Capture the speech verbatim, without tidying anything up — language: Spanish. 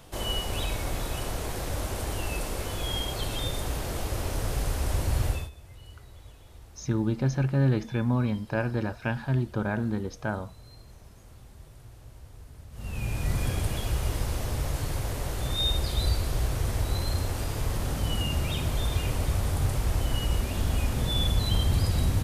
Se ubica cerca del extremo oriental de la franja litoral del estado.